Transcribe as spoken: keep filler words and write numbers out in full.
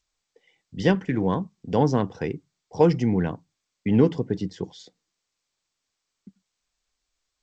Bien plus loin, dans un pré, proche du moulin, une autre petite source.